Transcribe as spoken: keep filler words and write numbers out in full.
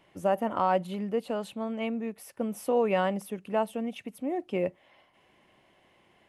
Zaten acilde çalışmanın en büyük sıkıntısı o, yani sirkülasyon hiç bitmiyor ki.